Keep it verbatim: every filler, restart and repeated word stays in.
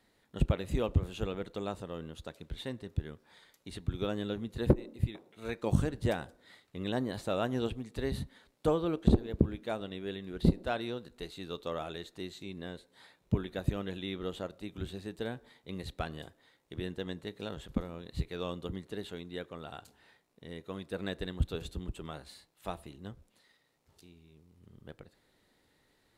nos pareció al profesor Alberto Lázaro, hoy no está aquí presente, pero y se publicó el año dos mil trece, es decir, recoger ya en el año, hasta el año dos mil tres todo lo que se había publicado a nivel universitario, de tesis doctorales, tesinas, publicaciones, libros, artículos, etcétera, en España. Evidentemente, claro, se, se quedó en dos mil tres, hoy en día con, la, eh, con Internet tenemos todo esto mucho más fácil, ¿no? Y me parece.